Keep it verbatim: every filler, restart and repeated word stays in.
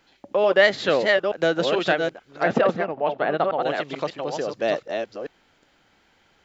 Oh, that show. Shadow. The, the show which I, I said I was going to watch, but I ended up not watching because people said it was bad.